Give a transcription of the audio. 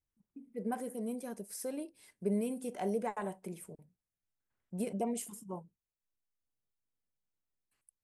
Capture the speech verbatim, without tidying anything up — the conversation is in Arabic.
في دماغك ان انت هتفصلي بان انت تقلبي على التليفون. دي ده مش فصلان.